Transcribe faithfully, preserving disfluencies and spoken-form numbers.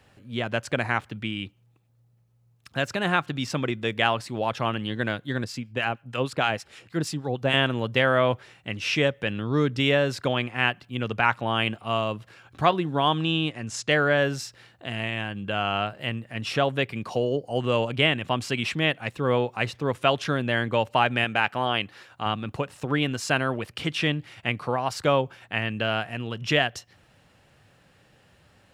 yeah, that's going to have to be that's going to have to be somebody the Galaxy watch on, and you're gonna you're gonna see that those guys. You're gonna see Roldan and Ladero and Ship and Ruidíaz going at you know the back line of probably Romney and Steres and uh, and and Shelvik and Cole. Although again, if I'm Siggy Schmidt, I throw I throw Felcher in there and go five man back line um, and put three in the center with Kitchen and Carrasco and uh, and Leggett.